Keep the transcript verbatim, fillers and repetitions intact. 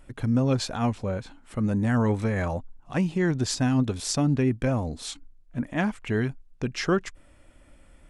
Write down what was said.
the Camillus outlet from the narrow vale, I hear the sound of Sunday bells, and after the church